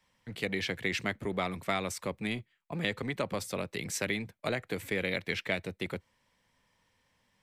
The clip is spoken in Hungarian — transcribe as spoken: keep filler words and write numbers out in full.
Kérdésekre is megpróbálunk választ kapni, amelyek a mi tapasztalataink szerint a legtöbb félreértést keltették a